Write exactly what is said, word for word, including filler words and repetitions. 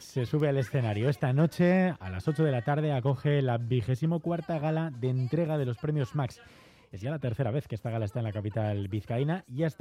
se sube al escenario. Esta noche, a las ocho de la tarde, acoge la vigésimo cuarta gala de entrega de los premios Max. Es ya la tercera vez que esta gala está en la capital vizcaína y hasta